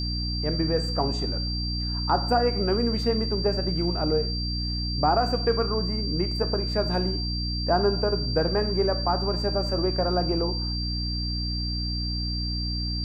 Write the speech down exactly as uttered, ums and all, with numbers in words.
M B B S counsellor. आजचा एक नवीन विषय मी तुमच्यासाठी घेऊन आलो आहे. बारा सप्टेंबर रोजी नीटची परीक्षा झाली. त्यानंतर दरम्यान गेल्या पाच वर्षाचा सर्वे करायला गेलो